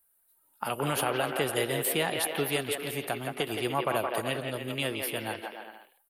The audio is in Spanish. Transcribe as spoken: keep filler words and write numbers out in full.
Algunos hablantes de herencia estudian explícitamente el idioma para obtener un dominio adicional.